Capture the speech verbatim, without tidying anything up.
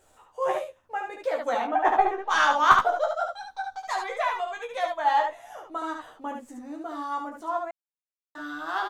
เฮ้ยมันไปเก็บแหวนมาได้หรือเปล่าวะแต่ไม่ใช่มันไม่ได้เก็บแหวนมามันซื้อมามันซ่อนไว้น้